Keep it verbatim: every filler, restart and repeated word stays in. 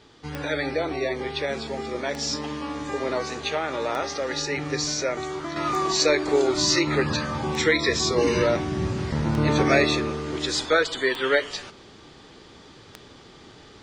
Having done the Angry Transform to the Max from when I was in China last, I received this um, so-called secret treatise or uh, information, which is supposed to be a direct